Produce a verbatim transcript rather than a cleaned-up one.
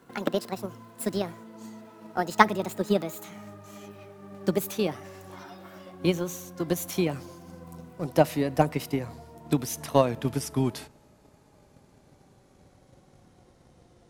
ein Gebet sprechen zu dir. Und ich danke dir, dass du hier bist. Du bist hier. Jesus, du bist hier. Und dafür danke ich dir. Du bist treu, du bist gut.